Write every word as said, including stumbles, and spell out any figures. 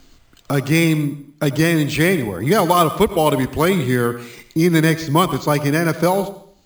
a game again in January. You got a lot of football to be played here in the next month. It's like an N F L